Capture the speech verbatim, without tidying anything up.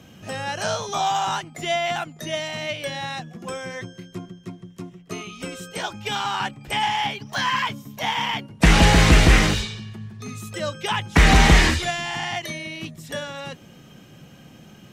Had a long damn day at work, and you still got paid less than. You still got your